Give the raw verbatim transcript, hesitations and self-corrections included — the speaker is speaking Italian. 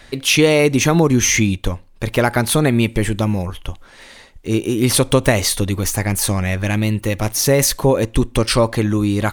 ci è, diciamo, riuscito, perché la canzone mi è piaciuta molto. E il sottotesto di questa canzone è veramente pazzesco, e tutto ciò che lui racconta